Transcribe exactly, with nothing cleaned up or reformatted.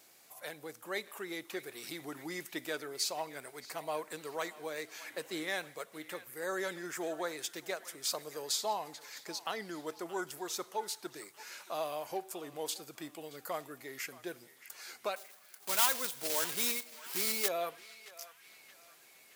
And with great creativity, he would weave together a song and it would come out in the right way at the end, but we took very unusual ways to get through some of those songs because I knew what the words were supposed to be. Uh, hopefully most of the people in the congregation didn't. But when I was born, he, he uh,